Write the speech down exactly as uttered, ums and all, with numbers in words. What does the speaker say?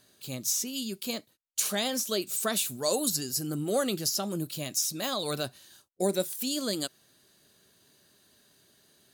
can't see. You can't translate fresh roses in the morning to someone who can't smell, or the or the feeling of